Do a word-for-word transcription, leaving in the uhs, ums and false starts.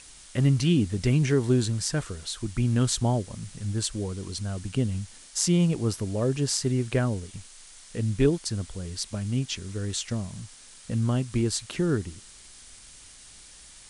And indeed, the danger of losing Sepphoris would be no small one in this war that was now beginning, seeing it was the largest city of Galilee, and built in a place by nature very strong, and might be a security